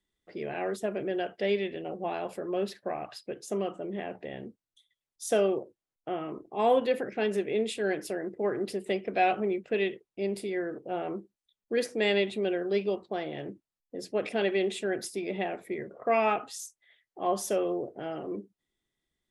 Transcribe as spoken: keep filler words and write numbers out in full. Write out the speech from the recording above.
few. Ours haven't been updated in a while for most crops, but some of them have been. So um, all the different kinds of insurance are important to think about when you put it into your um, risk management or legal plan. Is what kind of insurance do you have for your crops? Also, um,